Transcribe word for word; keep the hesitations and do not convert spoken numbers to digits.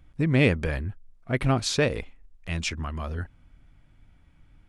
"They may have been. I cannot say," answered my mother.